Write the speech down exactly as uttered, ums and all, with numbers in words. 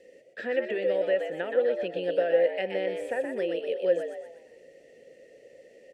kind of doing all this and not really thinking about it, and then suddenly it was